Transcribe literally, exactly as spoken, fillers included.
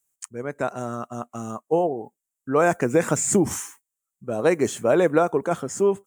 באמת האור לא היה כזה חשוף, והרגש והלב לא היה כל כך חשוף,